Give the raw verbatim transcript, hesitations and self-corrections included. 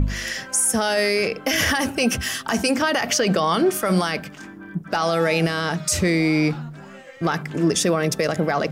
So I think I think I'd actually gone from like ballerina to like literally wanting to be like a rally